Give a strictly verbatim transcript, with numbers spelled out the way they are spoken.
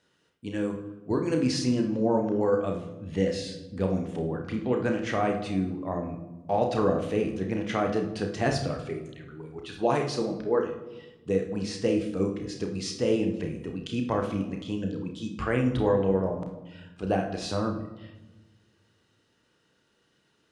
You know, we're gonna be seeing more and more of this going forward. People are gonna try to um, alter our faith. They're gonna try to, to test our faith in every way, which is why it's so important that we stay focused, that we stay in faith, that we keep our feet in the kingdom, that we keep praying to our Lord for that discernment.